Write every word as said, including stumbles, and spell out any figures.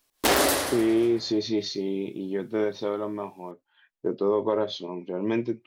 Sí, sí, sí, sí, y yo te deseo lo mejor de todo corazón. Realmente